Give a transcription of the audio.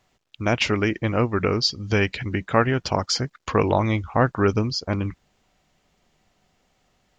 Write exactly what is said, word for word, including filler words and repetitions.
Naturally, in overdose, they can be cardiotoxic, prolonging heart rhythms and increasing cardiac arrhythmias.